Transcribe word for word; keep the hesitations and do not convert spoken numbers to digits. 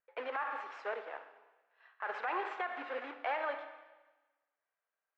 En die maakte zich zorgen. Haar zwangerschap die verliep eigenlijk